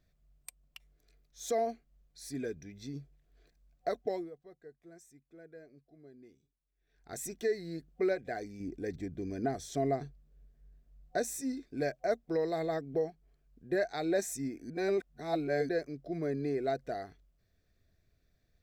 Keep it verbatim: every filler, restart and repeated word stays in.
Sɔ si le du dzi, ekpɔ ʋe ƒe keklẽ si klẽ ɖe ŋkume nɛ. Asikeyi kple ɖaɣi le dzodome na sɔ la. Esi le ekplɔla la gbɔ ɖe ale si ne hã le ɖe ŋkume nɛ la ta.